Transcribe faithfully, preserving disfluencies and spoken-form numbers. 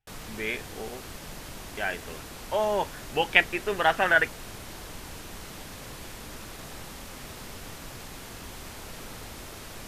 B O ya itu. Oh, bokep itu berasal dari